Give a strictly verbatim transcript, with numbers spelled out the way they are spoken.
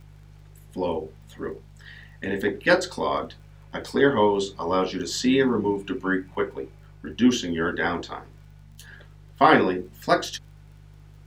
flow through. And if it gets clogged, a clear hose allows you to see and remove debris quickly, reducing your downtime. Finally, flex